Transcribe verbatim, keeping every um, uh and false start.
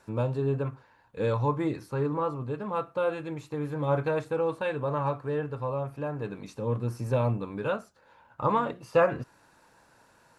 Bence dedim e, hobi sayılmaz bu dedim. Hatta dedim işte bizim arkadaşlar olsaydı bana hak verirdi falan filan dedim. İşte orada sizi andım biraz. Ama sen